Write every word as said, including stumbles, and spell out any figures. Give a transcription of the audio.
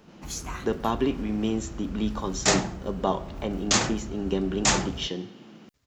The public remains deeply concerned about an increase in gambling addiction.